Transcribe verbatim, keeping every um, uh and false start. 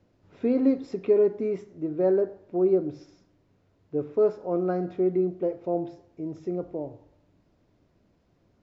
Phillip Securities developed Poems, the first online trading platforms in Singapore.